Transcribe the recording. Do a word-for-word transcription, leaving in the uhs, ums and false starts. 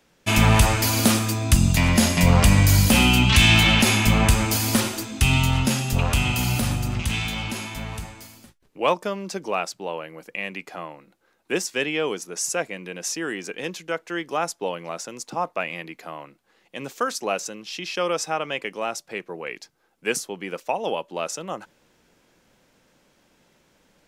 Welcome to Glassblowing with Andy Cohn. This video is the second in a series of introductory glassblowing lessons taught by Andy Cohn. In the first lesson, she showed us how to make a glass paperweight. This will be the follow-up lesson on